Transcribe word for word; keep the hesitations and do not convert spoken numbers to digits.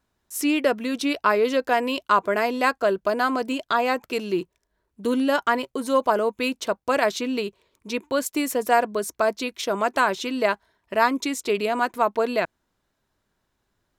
CWG आयोजकांनी आपणायल्ल्या कल्पनांमदीं आयात केल्ली, धुल्ल आनी उजो पालोवपी छप्पर आशिल्ली जी पस्तीस हजार बसपाची क्षमता आशिल्ल्या रांची स्टेडियमांत वापरल्या.